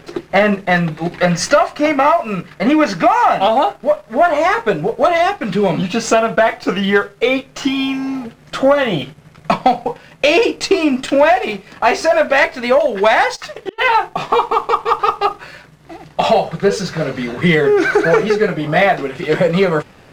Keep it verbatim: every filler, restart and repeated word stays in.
and and and stuff came out, and and he was gone. Uh huh. What what happened? What what happened to him? You just sent him back to the year eighteen twenty. Oh, eighteen twenty? I sent him back to the old West? Yeah. Oh, this is gonna be weird. Boy, he's gonna be mad when he, when he ever.